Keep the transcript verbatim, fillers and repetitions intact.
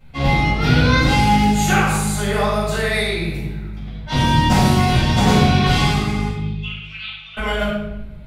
Just the other day,